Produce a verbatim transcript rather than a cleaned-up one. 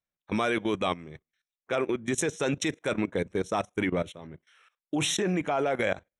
हमारे गोदाम में, कर्म जिसे संचित कर्म कहते हैं शास्त्रीय भाषा में, उससे निकाला गया